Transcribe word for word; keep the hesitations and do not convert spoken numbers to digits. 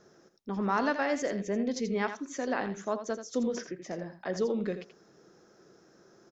Normalerweise entsendet die Nervenzelle einen Fortsatz zur Muskelzelle, also umgekehrt.